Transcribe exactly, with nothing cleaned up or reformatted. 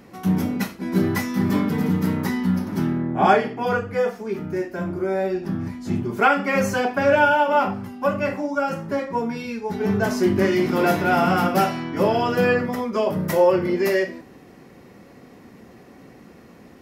Ay, ¿por qué fuiste tan cruel? Si tu franqueza esperaba, porque jugaste conmigo, prendas y te idolatraba. Yo del mundo olvidé.